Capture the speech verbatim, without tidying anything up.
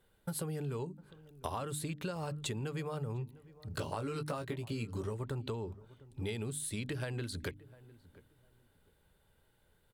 సమయంలో ఆరు సీట్ల ఆ చిన్న విమానం గాలుల తాకిడికి గురవ్వటంతో నేను సీటు హ్యాండిల్స్ గట్టిగా